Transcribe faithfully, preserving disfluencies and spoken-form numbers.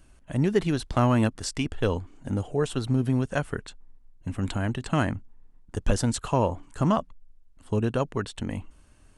I knew that he was plowing up the steep hill, and the horse was moving with effort, and from time to time the peasant's call, "Come up," floated upwards to me.